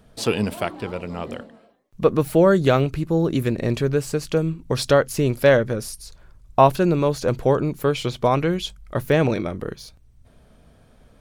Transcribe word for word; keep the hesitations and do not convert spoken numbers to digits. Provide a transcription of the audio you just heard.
so ineffective at another. But before young people even enter this system or start seeing therapists, often the most important first responders are family members.